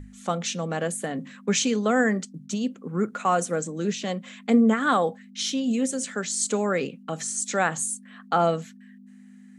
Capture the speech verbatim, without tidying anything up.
functional medicine, where she learned deep root cause resolution. And now she uses her story of stress, of